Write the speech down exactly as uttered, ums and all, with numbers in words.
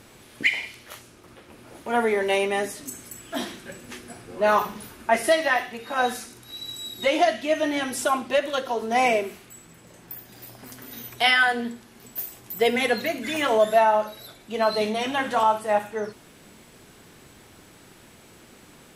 whatever your name is. Now, I say that because they had given him some biblical name, and they made a big deal about, you know, they named their dogs after